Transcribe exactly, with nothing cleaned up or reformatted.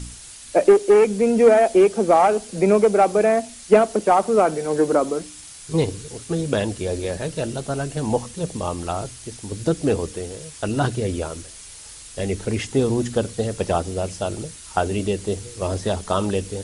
ए, एक दिन जो है एक हजार दिनों के बराबर है या पचास हजार दिनों के बराबर? नहीं, उसमें ये बयान किया गया है कि अल्लाह ताला के मुख्तलिफ मामलात जिस मुद्दत में होते हैं अल्लाह के अय्याम है, यानी फरिश्ते उरूज करते हैं पचास हज़ार साल में, हाज़री देते हैं, वहाँ से अहकाम लेते हैं,